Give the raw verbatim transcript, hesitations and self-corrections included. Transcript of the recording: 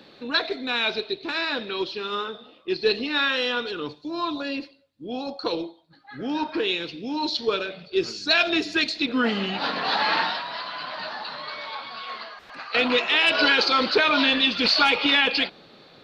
Recognize at the time, though, Sean, is that here I am in a full-length wool coat, wool pants, wool sweater. It's seventy-six degrees. And the address I'm telling them is the psychiatric